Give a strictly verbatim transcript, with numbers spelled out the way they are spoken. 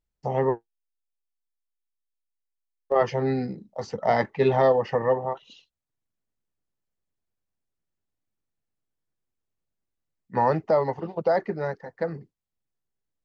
صاحبها عشان أس- أأكلها وأشربها. ما هو أنت المفروض متأكد إنك هتكمل.